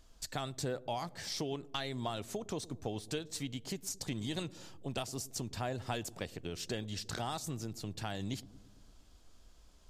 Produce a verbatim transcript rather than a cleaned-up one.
Kannte Org schon einmal Fotos gepostet, wie die Kids trainieren, und das ist zum Teil halsbrecherisch, denn die Straßen sind zum Teil nicht